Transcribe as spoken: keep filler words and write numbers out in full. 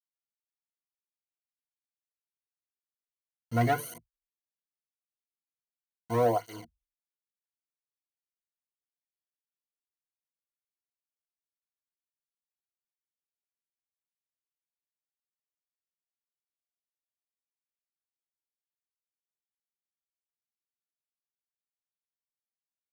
نجف ووحيد.